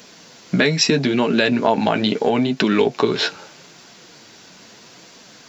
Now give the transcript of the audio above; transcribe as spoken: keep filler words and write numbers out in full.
Banks here do not lend out money only to locals.